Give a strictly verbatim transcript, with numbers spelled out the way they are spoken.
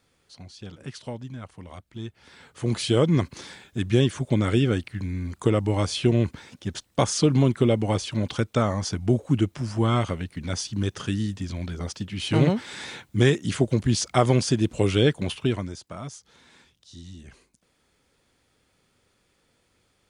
essentiel extraordinaire, il faut le rappeler, fonctionne, eh bien, il faut qu'on arrive avec une collaboration qui n'est pas seulement une collaboration entre États, hein, c'est beaucoup de pouvoir avec une asymétrie, disons, des institutions, mmh. mais il faut qu'on puisse avancer des projets, construire un espace qui...